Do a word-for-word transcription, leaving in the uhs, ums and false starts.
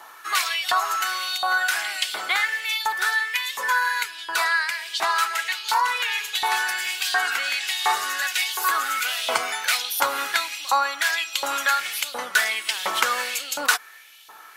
mọi đau buồn, đem yêu thương đến ngôi nhà, cho một năm mới yên bình. Bởi vì Tết là Tết xuân về, cầu sung túc mọi nơi cùng đón xuân về và chung.